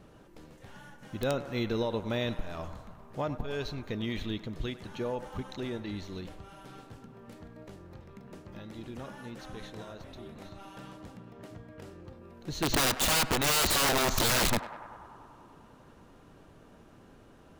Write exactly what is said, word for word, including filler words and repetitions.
You don't need a lot of manpower. One person can usually complete the job quickly and easily. And you do not need specialized tools. This is how cheap and easy it is to